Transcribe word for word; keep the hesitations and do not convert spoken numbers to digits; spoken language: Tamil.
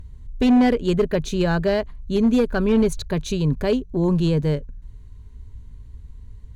பின்னர் எதிர்க்கட்சியாக இந்திய கம்யூனிஸ்ட் கட்சியின் கை ஓங்கியது.